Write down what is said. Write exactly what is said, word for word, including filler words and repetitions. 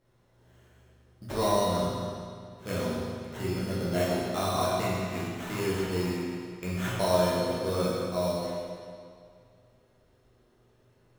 drama, film to another level. Uh, I think it seriously inspired the work of